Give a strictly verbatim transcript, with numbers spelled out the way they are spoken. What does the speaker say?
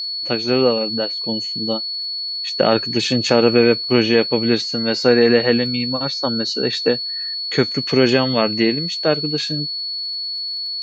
avantajları da var ders konusunda. İşte arkadaşın çağırıp eve proje yapabilirsin vesaire. Hele hele mimarsan mesela işte köprü projem var diyelim. İşte arkadaşın